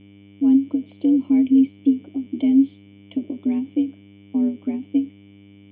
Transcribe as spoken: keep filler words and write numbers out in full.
One could still hardly speak of dense, topographic, orographic,